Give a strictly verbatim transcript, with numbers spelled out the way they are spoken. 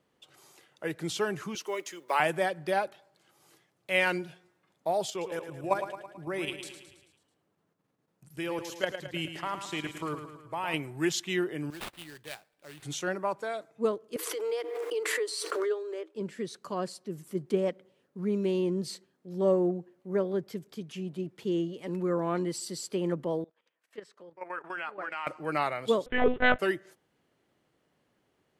Are you concerned who's going to buy that debt? And also at what rate they'll expect to be compensated for buying riskier and riskier debt? Are you concerned about that? Well, if the net interest, real net interest cost of the debt remains low relative to G D P, and we're on a sustainable fiscal. Well, we're, we're not. We're not. We're not on a well, sustainable.